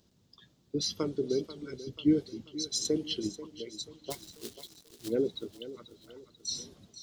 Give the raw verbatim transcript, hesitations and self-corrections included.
This fundamental ambiguity essentially creates a fact which is relative to other facts.